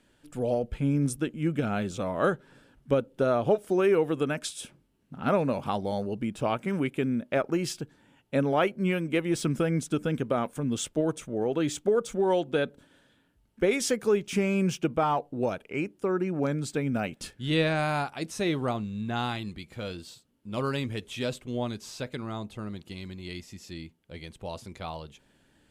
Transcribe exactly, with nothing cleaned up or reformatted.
After all, pains that you guys are. But uh, hopefully over the next, I don't know how long we'll be talking, we can at least enlighten you and give you some things to think about from the sports world. A sports world that basically changed about, what, eight thirty Wednesday night? Yeah, I'd say around nine because Notre Dame had just won its second-round tournament game in the A C C against Boston College.